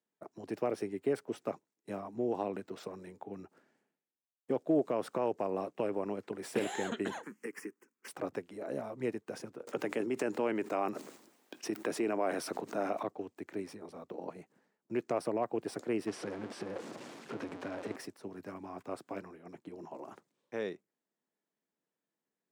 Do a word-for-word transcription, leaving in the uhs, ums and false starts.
mutta sitten varsinkin keskusta ja muu hallitus on niin kuin jo kuukausikaupalla toivonut, että tulisi selkeämpi exit-strategia ja mietittäisiin jotenkin, että miten toimitaan sitten siinä vaiheessa, kun tämä akuutti kriisi on saatu ohi. Nyt taas ollaan akuutissa kriisissä ja nyt se jotenkin tämä exit-suunnitelma on taas painunut jonnekin unhollaan. Hei,